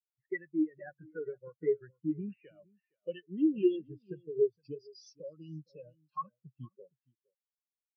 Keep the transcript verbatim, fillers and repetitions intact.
it's going to be an episode of our favorite T V show. But it really is as simple as just starting to talk to people.